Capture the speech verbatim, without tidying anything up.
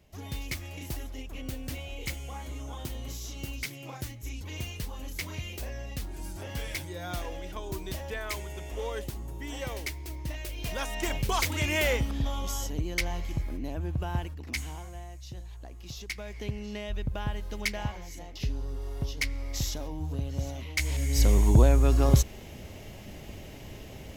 You still thinking of me? Why you under the sheets? Watching T V when it's sweet. Yo, we holding it down with the boys from V O. Let's get bucking here. You say you like it when everybody gon' holler at you, like it's your birthday and everybody throwing dollars at you. So with it, so whoever goes.